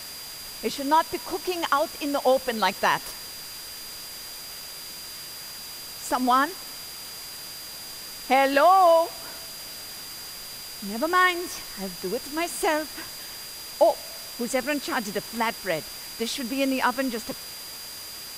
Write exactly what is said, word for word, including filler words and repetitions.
It should not be cooking out in the open like that. Someone? Hello? Never mind, I'll do it myself. Oh, who's ever in charge of the flatbread? This should be in the oven just a